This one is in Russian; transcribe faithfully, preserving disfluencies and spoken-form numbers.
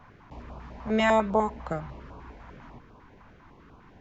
mia bocca